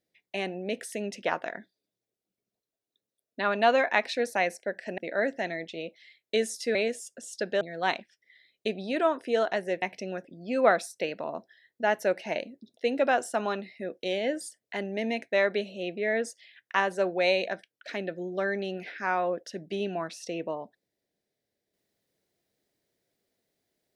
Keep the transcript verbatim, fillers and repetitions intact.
and mixing together. Now, another exercise for connecting the earth energy is to raise stability in your life. If you don't feel as if connecting with you are stable, that's okay. Think about someone who is and mimic their behaviors as a way of kind of learning how to be more stable.